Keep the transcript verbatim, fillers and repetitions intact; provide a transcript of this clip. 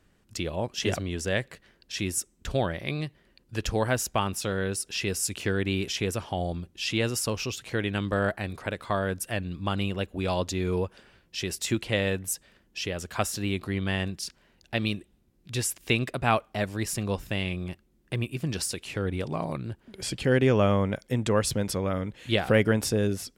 deal. She yep. has music. She's touring. The tour has sponsors. She has security. She has a home. She has a social security number and credit cards and money like we all do. She has two kids. She has a custody agreement. I mean, just think about every single thing. I mean, even just security alone. Security alone, endorsements alone, yeah. fragrances,